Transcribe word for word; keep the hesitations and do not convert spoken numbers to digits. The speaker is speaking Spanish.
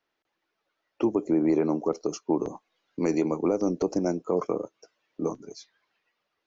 Tuve que vivir en un cuarto oscuro, medio amueblado en Tottenham Court Road, Londres.